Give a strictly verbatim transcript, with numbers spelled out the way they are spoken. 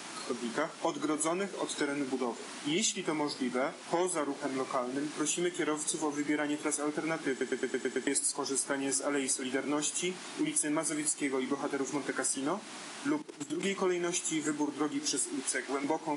chodnikach odgrodzonych od terenu budowy. Jeśli to możliwe, poza ruchem lokalnym prosimy kierowców o wybieranie tras alternatywnych. Jest skorzystanie z Alei Solidarności, ulicy Mazowieckiego i Bohaterów Monte Cassino lub w drugiej kolejności wybór drogi przez ulicę Głęboką